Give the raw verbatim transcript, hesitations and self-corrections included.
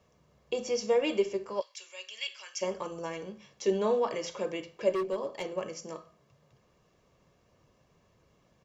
It is very difficult to regulate content online to know what is credi- credible and what is not.